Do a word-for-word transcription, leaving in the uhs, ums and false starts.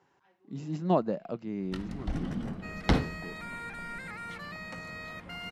it's it's not that okay it's not that